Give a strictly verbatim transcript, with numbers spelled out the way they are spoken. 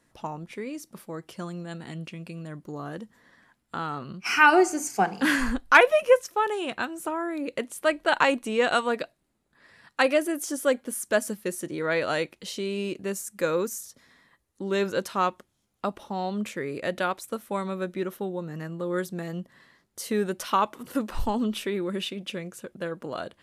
palm trees before killing them and drinking their blood. Um, How is this funny? I think it's funny. I'm sorry. It's like the idea of like, I guess it's just like the specificity, right? Like she, this ghost lives atop a palm tree, adopts the form of a beautiful woman, and lures men to the top of the palm tree where she drinks her, their blood.